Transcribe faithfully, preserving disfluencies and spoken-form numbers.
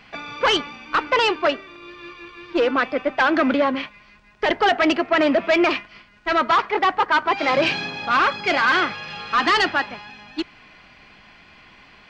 போய், அத்தனையும் போய். ஏமாற்றத்தை தாங்க முடியாம தற்கொலை பண்ணிக்க போன இந்த பெண்ணை நம்ம பாஸ்கர் தாப்பா காப்பாத்தினாரு. பாஸ்கரா? அதான் நான் பார்த்தேன்.